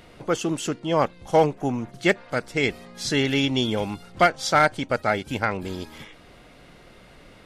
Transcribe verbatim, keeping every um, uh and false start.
ประชุมสุดยอดของกลุ่มเจ็ดประเทศเสรีนิยมประชาธิปไตยที่ห่างมี